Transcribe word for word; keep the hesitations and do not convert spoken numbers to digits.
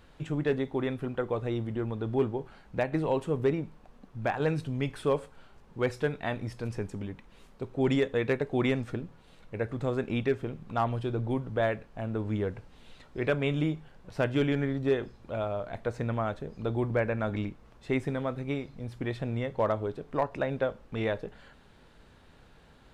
এই ছবিটা যে কোরিয়ান ফিল্মটার কথা এই ভিডিওর মধ্যে বলবো, that is also a very balanced mix of western and eastern sensibility. তো কোরিয়া, এটা একটা কোরিয়ান ফিল্ম, এটা টু থাউজেন্ড এইটের ফিল্ম, নাম হচ্ছে the good bad and the weird. এটা মেইনলি সার্জিও লিওনের যে একটা সিনেমা আছে দ্য গুড ব্যাড অ্যান্ড আগলি, সেই সিনেমা থেকেই ইন্সপিরেশন নিয়ে করা হয়েছে। প্লট লাইনটা এই আছে।